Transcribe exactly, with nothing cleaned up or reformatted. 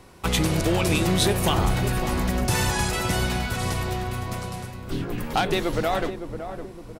Watching four News at five. I'm David Bernardo.